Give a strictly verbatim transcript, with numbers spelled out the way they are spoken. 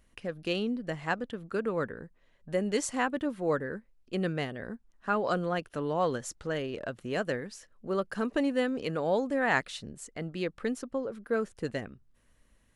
have gained the habit of good order, then this habit of order, in a manner, how unlike the lawless play of the others, will accompany them in all their actions and be a principle of growth to them.